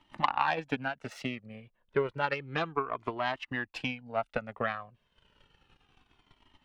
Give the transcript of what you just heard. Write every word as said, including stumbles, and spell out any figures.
My eyes did not deceive me. There was not a member of the Latchmere team left on the ground.